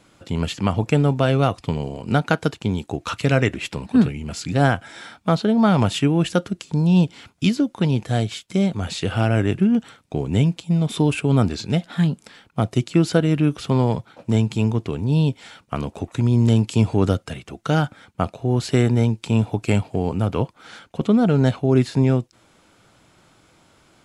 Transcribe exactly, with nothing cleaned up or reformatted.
と言いまして、まあ、保険の場合はその何かあった時にこうかけられる人のことを言いますが、うん、まあ、それがまあまあ死亡した時に遺族に対してまあ支払われるこう年金の総称なんですね。はい。まあ、適用されるその年金ごとにあの国民年金法だったりとか、まあ、厚生年金保険法など異なるね法律によって